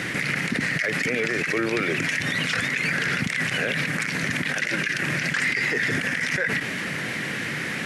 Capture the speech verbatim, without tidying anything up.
I think it is bulbul. Huh?